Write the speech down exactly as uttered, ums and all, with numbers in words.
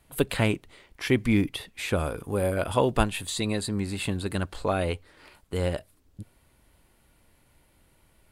Advocate tribute show where a whole bunch of singers and musicians are going to play their